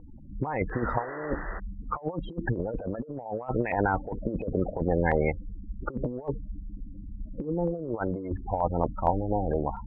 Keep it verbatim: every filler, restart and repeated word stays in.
ไม่คือเขาเขาก็คิดถึงแล้วแต่ไม่ได้มองว่าในอนาคตกูจะเป็นคนยังไงคือกูว่ากูไม่ไม่มีวันดีพอสำหรับเขาแน่ๆเลยว่ะ